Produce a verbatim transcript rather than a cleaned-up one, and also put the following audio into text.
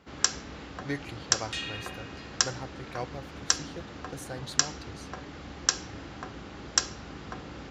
Wirklich, Herr Wachtmeister, man hat mir glaubhaft versichert, dass er ein Smarty ist.